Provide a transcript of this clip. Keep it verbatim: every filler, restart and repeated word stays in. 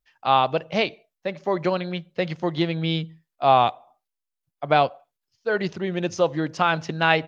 Uh, but hey, thank you for joining me. Thank you for giving me uh, about thirty-three minutes of your time tonight.